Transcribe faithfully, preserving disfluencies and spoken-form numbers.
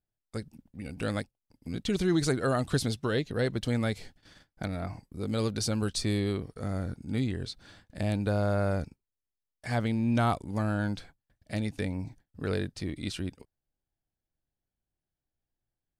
like, you know, during like two to three weeks, like around Christmas break, right? Between like, I don't know, the middle of December to uh, New Year's, and uh, having not learned anything related to E Street.